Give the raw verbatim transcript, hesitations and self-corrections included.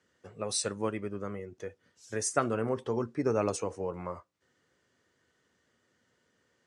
La osservò ripetutamente, restandone molto colpito dalla sua forma.